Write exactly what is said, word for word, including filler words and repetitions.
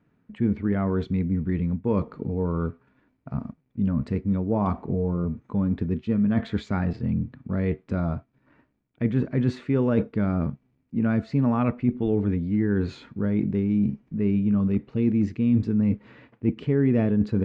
two to three hours maybe reading a book, or uh, you know, taking a walk, or going to the gym and exercising, right? Uh, I just I just feel like uh, you know, I've seen a lot of people over the years, right? They they you know they play these games and they they carry that into